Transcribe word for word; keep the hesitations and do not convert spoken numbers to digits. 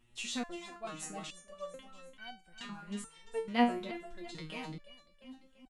Trishelle had once mentioned the word advertise, but never did approach it again.